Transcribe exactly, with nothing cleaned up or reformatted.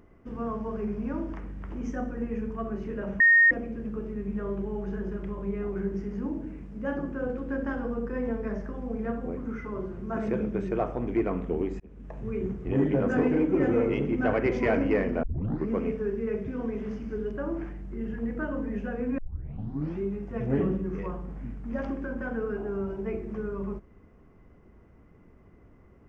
Souvent en vos réunions, il s'appelait, je crois, Monsieur Lafont, qui habite du côté de Villandreau ou Saint-Symphorien ou je ne sais où. Il a tout un, tout un tas de recueils en gascon où il a beaucoup oui. de choses. Monsieur Lafont de Villandreau, oui. Oui. Il, il, il, il, il travaillait chez Alien, là. Il avait des lectures, mais j'ai si peu de temps, et je ne l'ai pas revu. Je l'avais vu. J'ai été à Close une fois. Il a tout un tas de, de, de, de